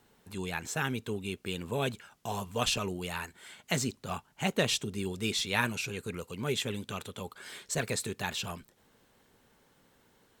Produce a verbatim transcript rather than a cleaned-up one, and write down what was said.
rádióján, számítógépén, vagy a vasalóján. Ez itt a hetes stúdió, Dési János vagyok, örülök, hogy ma is velünk tartotok, szerkesztőtársam